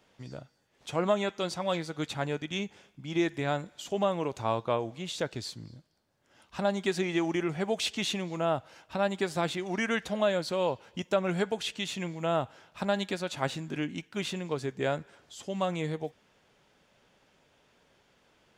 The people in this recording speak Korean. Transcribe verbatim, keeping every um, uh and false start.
절망이었던 상황에서 그 자녀들이 미래에 대한 소망으로 다가오기 시작했습니다. 하나님께서 이제 우리를 회복시키시는구나, 하나님께서 다시 우리를 통하여서 이 땅을 회복시키시는구나, 하나님께서 자신들을 이끄시는 것에 대한 소망이 회복.